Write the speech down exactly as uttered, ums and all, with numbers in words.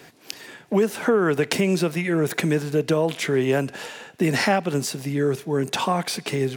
With her, the kings of the earth committed adultery, and the inhabitants of the earth were intoxicated